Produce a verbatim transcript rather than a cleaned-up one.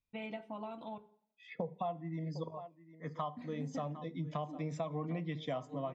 Veyle falan o Şopar dediğimiz o e, tatlı insan, e, tatlı insan rolüne geçiyor aslında bak.